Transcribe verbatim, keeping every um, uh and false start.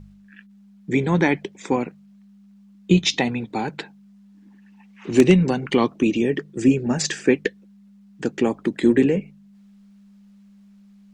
We know that for each timing path, within one clock period, we must fit the clock to Q delay